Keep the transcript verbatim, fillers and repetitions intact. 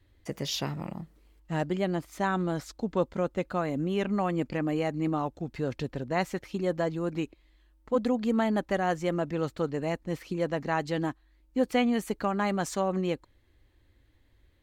se dešavalo? Biljana, sam skup protekao je mirno, on je prema jednima okupio četrdeset hiljada ljudi, po drugima je na Terazijama bilo sto devetnaest hiljada građana i ocenjuje se kao najmasovnije.